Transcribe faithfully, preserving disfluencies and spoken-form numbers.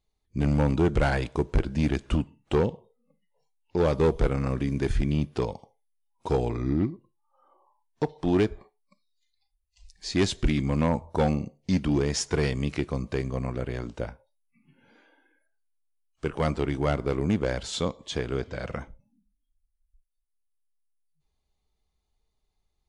Nel mondo ebraico per dire tutto o adoperano l'indefinito kol oppure si esprimono con i due estremi che contengono la realtà. Per quanto riguarda l'universo, cielo e terra.